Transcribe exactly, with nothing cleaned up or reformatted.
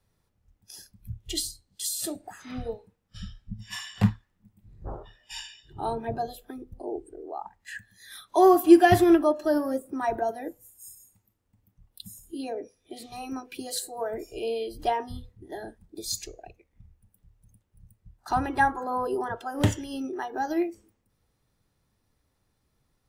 Just, just so cool. Oh, my brother's playing Overwatch. Oh, if you guys want to go play with my brother, here, his name on P S four is Dammy the Destroyer. Comment down below you want to play with me and my brother.